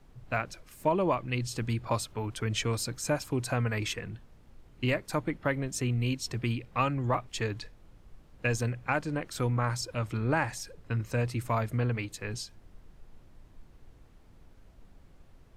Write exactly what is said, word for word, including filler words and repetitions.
that follow-up needs to be possible to ensure successful termination. The ectopic pregnancy needs to be unruptured. There's an adnexal mass of less than thirty-five millimeters.